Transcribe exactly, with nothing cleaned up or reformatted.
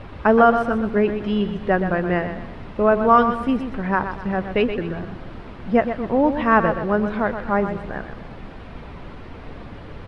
I love some great deeds done by men, though I've long ceased perhaps to have faith in them. Yet from old habit one's heart prizes them.